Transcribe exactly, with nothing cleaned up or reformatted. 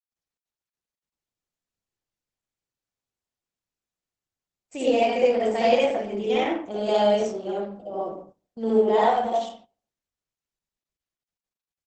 Sí, es de Buenos Aires, Argentina. El día de hoy es un día nublado.